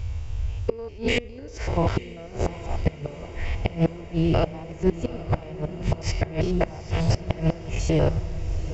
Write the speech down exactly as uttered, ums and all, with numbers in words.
to introduce formula and will be analyzing requirements for strategies and here.